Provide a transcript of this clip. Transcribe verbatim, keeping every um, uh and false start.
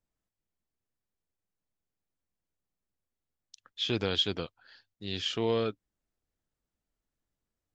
是的，是的，你说